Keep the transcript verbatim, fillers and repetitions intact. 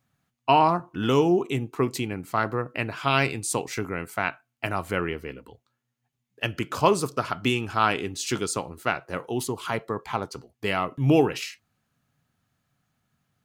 are low in protein and fiber and high in salt, sugar, and fat, and are very available. And because of the being high in sugar, salt, and fat, they're also hyper palatable. They are moreish.